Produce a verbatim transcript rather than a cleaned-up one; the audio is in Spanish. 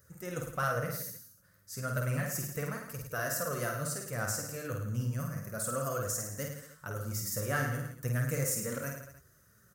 de los padres, sino también al sistema que está desarrollándose, que hace que los niños, en este caso los adolescentes, a los dieciséis años, tengan que decir el resto.